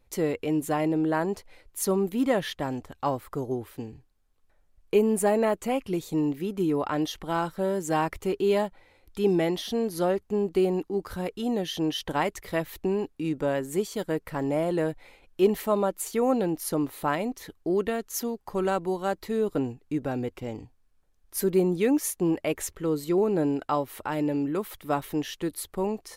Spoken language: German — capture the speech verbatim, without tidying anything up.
in seinem Land zum Widerstand aufgerufen. In seiner täglichen Videoansprache sagte er, die Menschen sollten den ukrainischen Streitkräften über sichere Kanäle Informationen zum Feind oder zu Kollaborateuren übermitteln. Zu den jüngsten Explosionen auf einem Luftwaffenstützpunkt